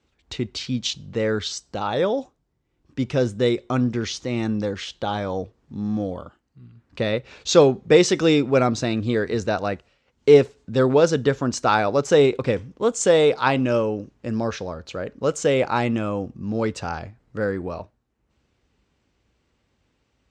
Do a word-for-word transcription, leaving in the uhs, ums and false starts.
to teach their style because they understand their style more. Okay. So basically what I'm saying here is that, like, if there was a different style, let's say, okay, let's say I know in martial arts, right? Let's say I know Muay Thai very well.